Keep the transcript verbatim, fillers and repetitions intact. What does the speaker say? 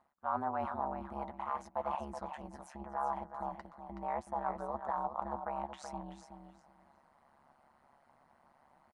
On their way home, they had to pass by the hazel trees that Cinderella had planted, and there sat a little dove on the branch singing.